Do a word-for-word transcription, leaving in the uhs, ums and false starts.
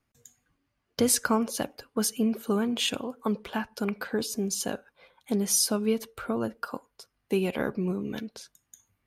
This concept was influential on Platon Kerzhentsev and the Soviet proletcult theater movement.